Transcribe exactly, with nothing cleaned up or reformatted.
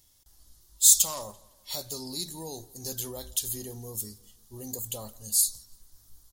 Starr had the lead role in the direct-to-video movie "Ring of Darkness".